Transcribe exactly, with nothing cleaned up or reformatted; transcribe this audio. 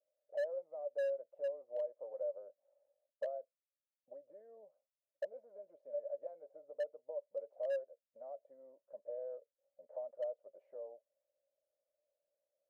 Aaron's not there to kill his wife or whatever, but we do, and this is interesting, again, this is about the book, but it's hard not to compare and contrast with the show.